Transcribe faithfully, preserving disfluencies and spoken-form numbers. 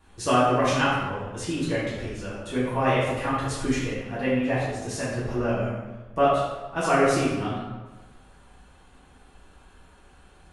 beside the Russian admiral, as he was going to Pisa to inquire if the Countess Pushkin had any letters to send to Palermo, but as I received none,